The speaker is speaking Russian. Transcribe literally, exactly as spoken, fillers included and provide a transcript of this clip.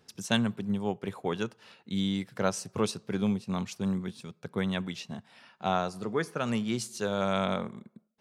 специально под него приходят и как раз и просят: придумайте нам что-нибудь вот такое необычное. А с другой стороны, есть